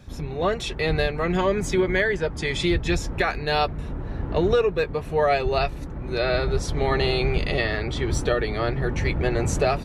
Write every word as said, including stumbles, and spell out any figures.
some lunch and then run home and see what Mary's up to. She had just gotten up a little bit before I left uh, this morning, and she was starting on her treatment and stuff.